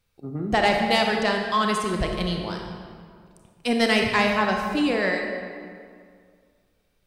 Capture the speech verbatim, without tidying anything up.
mm-hmm. that I've never done, honestly, with like anyone. And then I, I have a fear